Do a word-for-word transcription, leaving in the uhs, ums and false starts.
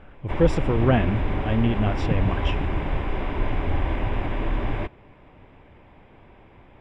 Of Christopher Wren, I need not say much.